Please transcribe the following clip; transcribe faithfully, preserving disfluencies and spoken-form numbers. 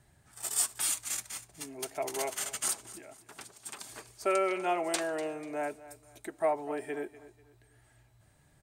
Look how rough, yeah. So not a winner, and that you could probably hit it